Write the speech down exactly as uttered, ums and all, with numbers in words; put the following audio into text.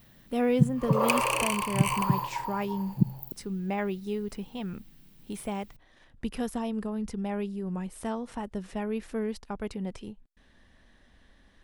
"There isn't the least danger of my trying to marry you to him," he said, "because I am going to marry you myself at the very first opportunity."